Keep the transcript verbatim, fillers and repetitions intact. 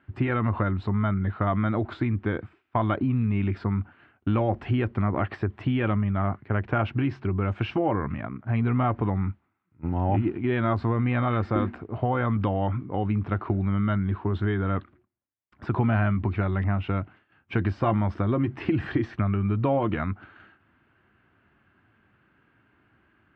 acceptera mig själv som människa, men också inte falla in i liksom latheten att acceptera mina karaktärsbrister och börja försvara dem igen. Hängde du med på de ja. grejerna? Alltså vad jag menar är så här att har jag en dag av interaktioner med människor och så vidare, så kommer jag hem på kvällen kanske, försöker sammanställa mitt tillfrisknande under dagen.